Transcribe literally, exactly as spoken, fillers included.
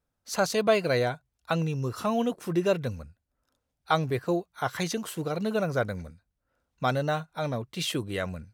सासे बायग्राया आंनि मोखाङावनो खुदै गारदोंमोन। आं बेखौ आखाइजों सुगारनो गोनां जादोंमोन, मानोना आंनाव टिस्यु गैयामोन।